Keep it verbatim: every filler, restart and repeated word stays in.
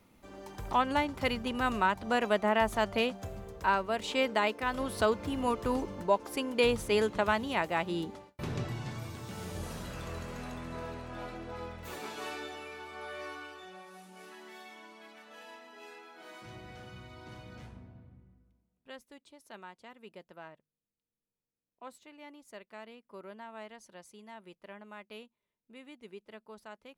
Online ખરીદીમાં માતબર વધારા સાથે આ વર્ષે દાયકાનું સૌથી મોટું બોક્સિંગ ડે સેલ થવાની આગાહી. પ્રસ્તુત છે સમાચાર વિગતવાર. ઓસ્ટ્રેલિયાની સરકારે કોરોના વાયરસ રસીના વિતરણ માટે વિવિધ વિતરકો સાથે